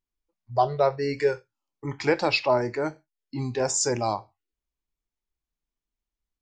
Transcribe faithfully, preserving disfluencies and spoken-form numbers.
Wanderwege und Klettersteige in der Sella.